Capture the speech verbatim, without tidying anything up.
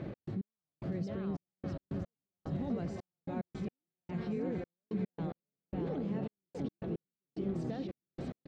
Chris brings home us back here. We don't have any special